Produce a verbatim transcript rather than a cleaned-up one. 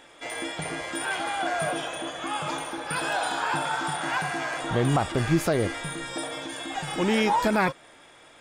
เน้นหมัดเป็นพิเศษโอ้นี่ขนาด